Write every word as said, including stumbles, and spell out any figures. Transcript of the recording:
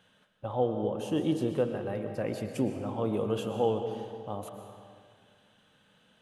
然后我是一直跟奶奶有在一起住，然后有的时候啊、呃